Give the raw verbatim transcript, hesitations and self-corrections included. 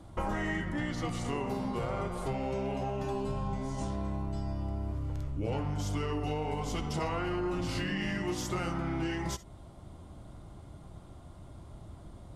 Every piece of stone that falls. Once there was a time when she was standing